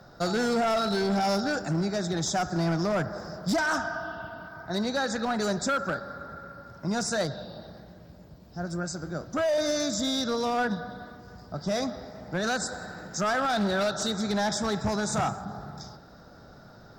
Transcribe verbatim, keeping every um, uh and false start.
Hallelujah, hallelujah, hallelujah. And then you guys are going to shout the name of the Lord. Yah! And then you guys are going to interpret. And you'll say, how does the rest of it go? Praise ye the Lord. Okay? Ready? Let's dry run here. Let's see if you can actually pull this off.